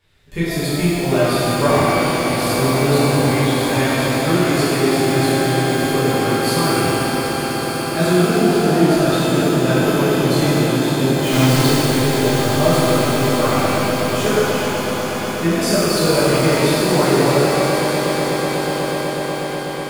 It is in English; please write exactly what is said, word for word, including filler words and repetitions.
Depicts his people as his bride, so he doesn't refuse to act in courteous days of visitor for the great Sinai. As we look into the New Testament, that woman continues to shine his people as her husband and the bride of the church. In this episode, I begin a story of